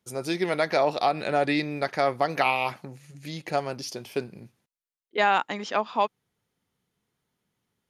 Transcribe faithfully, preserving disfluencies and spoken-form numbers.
Also natürlich gehen wir Danke auch an Nadine Nakawanga. Wie kann man dich denn finden? Ja, eigentlich auch haupt